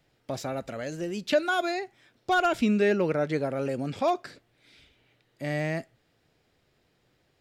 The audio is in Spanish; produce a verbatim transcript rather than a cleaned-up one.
pasar a través de dicha nave para a fin de lograr llegar a Lemon Hawk. Eh,